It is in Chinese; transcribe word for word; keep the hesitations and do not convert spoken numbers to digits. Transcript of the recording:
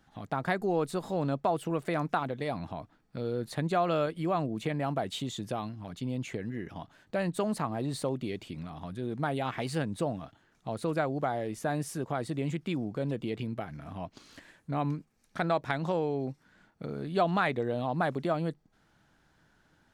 好，打开过之后呢，爆出了非常大的量哈，呃，成交了一万五千两百七十张，好，今天全日哈，但是中场还是收跌停了哈，这个卖压还是很重啊，好，收在五百三十四块，是连续第五根的跌停板了哈。那我们看到盘后呃要卖的人啊，卖不掉，因为